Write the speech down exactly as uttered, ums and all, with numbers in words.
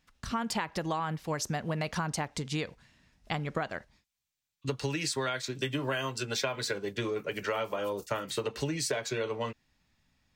contacted law enforcement when they contacted you and your brother? The police were actually, they do rounds in the shopping center. They do like a drive-by all the time. So the police actually are the ones